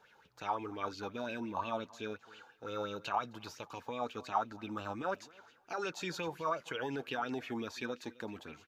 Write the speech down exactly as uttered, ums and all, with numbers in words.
التعامل مع الزبائن، مهارة تعدد الثقافات وتعدد المهامات التي سوف تعينك يعني في مسيرتك كمترجم.